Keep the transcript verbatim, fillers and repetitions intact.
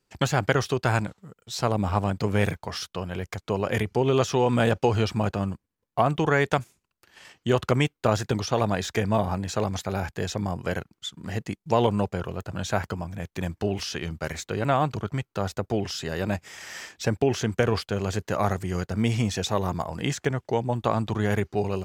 No sehän perustuu tähän salamahavaintoverkostoon, eli tuolla eri puolilla Suomea ja Pohjoismaita on antureita, jotka mittaa sitten, kun salama iskee maahan, niin salamasta lähtee saman ver- heti valon nopeudella tämmöinen sähkömagneettinen pulssiympäristö. Ja nämä anturit mittaa sitä pulssia ja ne sen pulssin perusteella sitten arvioi, että mihin se salama on iskenyt, kun on monta anturia eri puolella,